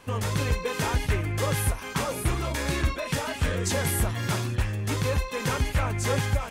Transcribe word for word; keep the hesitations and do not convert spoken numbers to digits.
Non kiri beşaşe, gosa, gosa, non kiri beşaşe, çesa, gidip de nan kaçır.